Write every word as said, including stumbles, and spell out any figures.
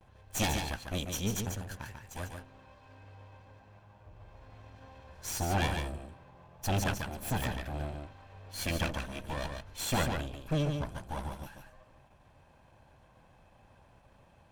架上那几枪砍将。俗人总想从自然中寻找一个绚丽辉煌的光环。